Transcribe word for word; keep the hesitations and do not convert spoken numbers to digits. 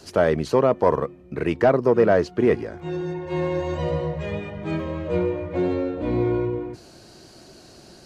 Esta emisora por Ricardo de la Espriella.